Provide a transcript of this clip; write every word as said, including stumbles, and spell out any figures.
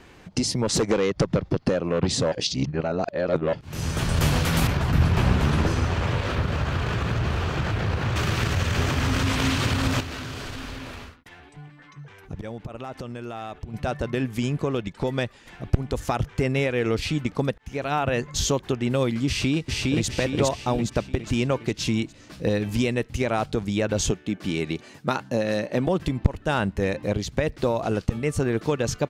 segreto per poterlo risolvere. Era lo Abbiamo parlato nella puntata del vincolo di come appunto far tenere lo sci, di come tirare sotto di noi gli sci, sci rispetto sci, a un tappetino sci, che ci eh, viene tirato via da sotto i piedi. Ma eh, è molto importante rispetto alla tendenza delle code a scappare